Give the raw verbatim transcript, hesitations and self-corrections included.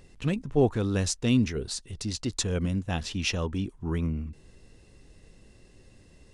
To make the porker less dangerous, it is determined that he shall be ringed.